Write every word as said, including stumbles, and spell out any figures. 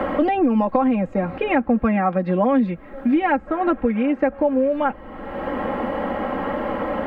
Nenhuma ocorrência. Quem acompanhava de longe via a ação da polícia como uma